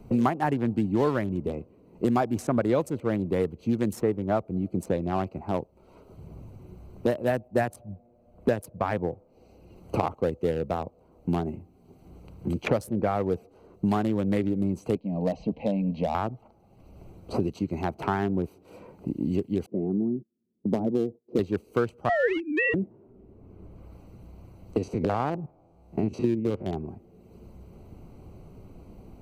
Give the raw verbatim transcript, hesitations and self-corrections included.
It might not even be your rainy day. It might be somebody else's rainy day, but you've been saving up and you can say, now I can help. That, that that's that's Bible talk right there about money. And trusting God with money when maybe it means taking a lesser paying job so that you can have time with y- your family. The Bible says your first priority is to God and to your family.